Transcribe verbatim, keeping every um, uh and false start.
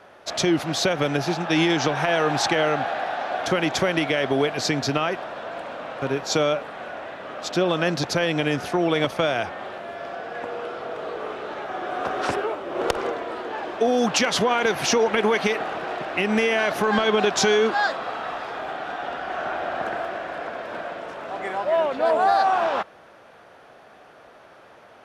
It's two from seven. This isn't the usual harem-scarum twenty twenty game we're witnessing tonight, but it's uh, still an entertaining and enthralling affair. Oh, just wide of short mid-wicket, in the air for a moment or two. Oh, no.